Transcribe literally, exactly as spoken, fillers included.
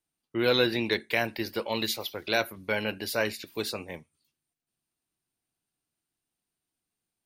Realizing that Kent is the only suspect left, Bernard decides to question him.